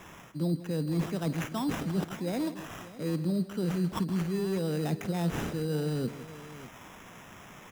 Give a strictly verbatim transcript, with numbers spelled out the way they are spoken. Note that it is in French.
donc euh, bien sûr à distance, virtuelle. Et donc j'ai utilisé euh, la classe euh,